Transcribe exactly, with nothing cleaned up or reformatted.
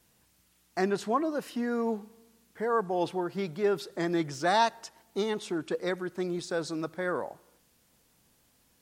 And it's one of the few parables where he gives an exact answer to everything he says in the parable.